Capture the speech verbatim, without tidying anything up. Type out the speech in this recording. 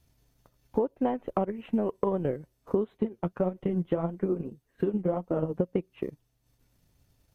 Portland's original owner, host and accountant John Rooney, soon dropped out of the picture.